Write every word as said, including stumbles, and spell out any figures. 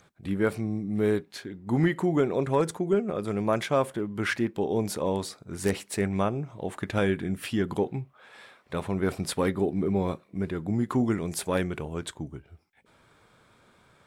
Die werfen mit Gummikugeln und Holzkugeln. Also eine Mannschaft besteht bei uns aus sechzehn Mann, aufgeteilt in vier Gruppen. Davon werfen zwei Gruppen immer mit der Gummikugel und zwei mit der Holzkugel.